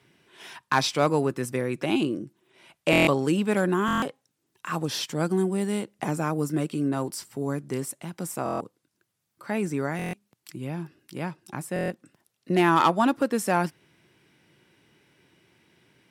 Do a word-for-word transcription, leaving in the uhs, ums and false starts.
I struggle with this very thing. And believe it or not, I was struggling with it as I was making notes for this episode. Crazy, right? Yeah, yeah, I said. Now, I want to put this out.